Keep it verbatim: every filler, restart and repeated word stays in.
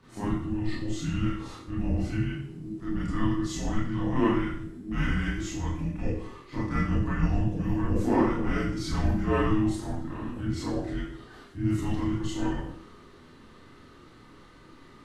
Poi ci consigli i nuovo fili per mettere alle persone di lavorare bene e soprattutto ci attende un periodo in cui dovremo fare eventi sia mondiali dello stramondiale, quindi siamo anche in difficoltà di personale.